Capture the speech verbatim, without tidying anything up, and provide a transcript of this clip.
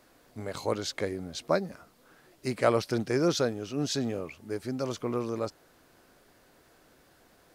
mejores que hay en España. Y que a los treinta y dos años un señor defienda los colores de las